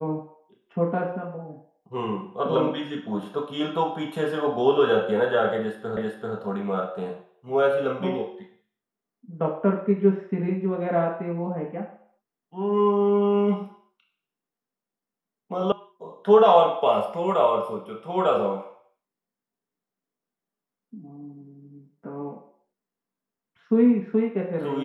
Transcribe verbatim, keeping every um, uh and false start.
छोटा सा वो हुँ, और तो लंबी सी पूँछ, तो कील तो पीछे से वो गोल हो जाती है ना जाके जिस पे जिस पे हथौड़ी मारते हैं, वो ऐसी लंबी नहीं तो होती। डॉक्टर की जो सिरिंज वगैरह आती है वो है क्या? उम्म, मतलब थोड़ा और पास, थोड़ा और सोचो, थोड़ा-सा और। उम, तो सुई सुई कैसे सुई रहेगी?